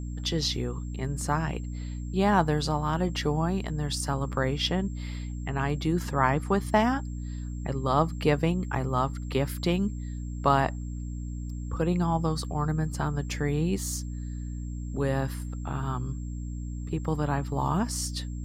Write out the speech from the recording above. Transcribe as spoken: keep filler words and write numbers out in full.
touches you inside. Yeah, there's a lot of joy and there's celebration, and I do thrive with that. I love giving, I love gifting, but putting all those ornaments on the trees with um, people that I've lost,